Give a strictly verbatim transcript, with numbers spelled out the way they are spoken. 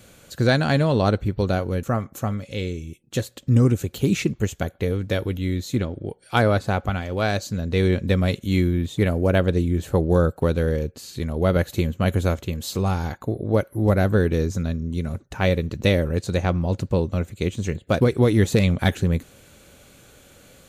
It's because I know I know a lot of people that would, from from a just notification perspective, that would use, you know, iOS app on iOS, and then they they might use, you know, whatever they use for work, whether it's, you know, WebEx Teams, Microsoft Teams, Slack, what whatever it is, and then, you know, tie it into there, right? So they have multiple notification streams. But what what you're saying actually makes